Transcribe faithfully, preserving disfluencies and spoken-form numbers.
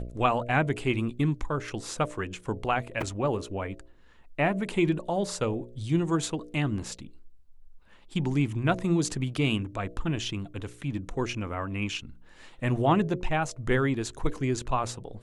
while advocating impartial suffrage for black as well as white, advocated also universal amnesty. He believed nothing was to be gained by punishing a defeated portion of our nation, and wanted the past buried as quickly as possible.